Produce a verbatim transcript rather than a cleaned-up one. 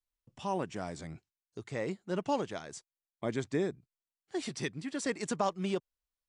Apologizing. Okay, then apologize. I just did. No, you didn't. You just said it's about me